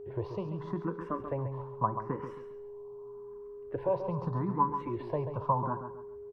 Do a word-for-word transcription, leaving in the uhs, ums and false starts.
Receive should look something like this. The first thing to do once you've saved the folder